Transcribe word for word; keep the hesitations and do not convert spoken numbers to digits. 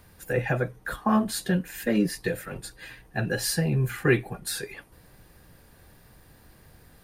they have a constant phase difference and the same frequency.